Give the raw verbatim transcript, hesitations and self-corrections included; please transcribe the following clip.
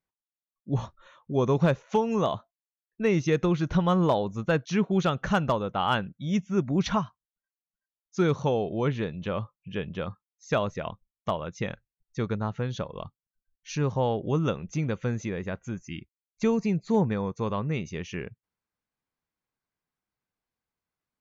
我我都快疯了，那些都是他妈老子在知乎上看到的答案，一字不差。最后我忍着忍着笑笑道了歉，就跟他分手了。事后我冷静地分析了一下自己究竟做没有做到那些事。